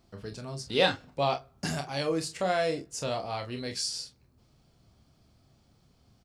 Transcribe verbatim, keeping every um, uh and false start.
originals. Yeah. But I always try to uh, remix